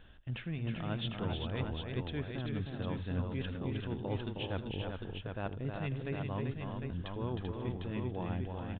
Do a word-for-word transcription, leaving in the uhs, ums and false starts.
Entering an arched doorway, the two found themselves in a beautiful little vaulted chapel, about eighteen feet long and twelve or fifteen wide.